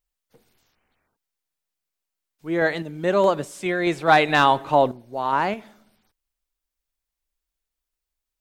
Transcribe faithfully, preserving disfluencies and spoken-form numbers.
We are in the middle of a series right now called Why?